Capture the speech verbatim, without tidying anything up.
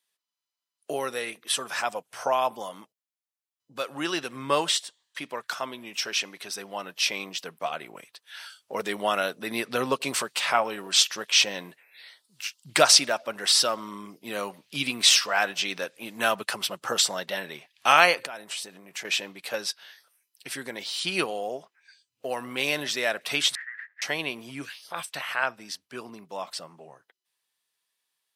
or they sort of have a problem. But really the most people are coming to nutrition because they want to change their body weight, or they want to, they need, they're looking for calorie restriction, gussied up under some, you know, eating strategy that now becomes my personal identity. I got interested in nutrition because if you're going to heal or manage the adaptation training, you have to have these building blocks on board.